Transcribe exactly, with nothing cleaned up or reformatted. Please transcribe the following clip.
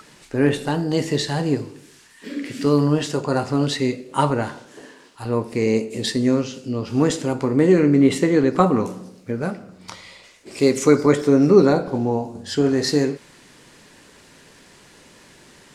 Pero es tan necesario que todo nuestro corazón se abra a lo que el Señor nos muestra por medio del ministerio de Pablo, ¿verdad? Que fue puesto en duda, como suele ser